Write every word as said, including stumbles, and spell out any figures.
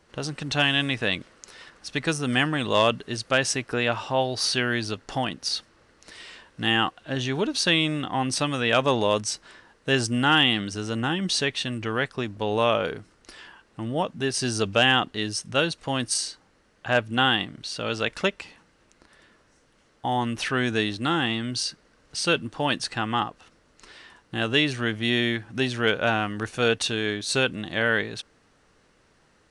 Doesn't contain anything. It's because the memory L O D is basically a whole series of points. Now, as you would have seen on some of the other L O Ds, there's names. There's a name section directly below. And what this is about is those points have names. So as I click on through these names, certain points come up. Now these review, these re, um, refer to certain areas.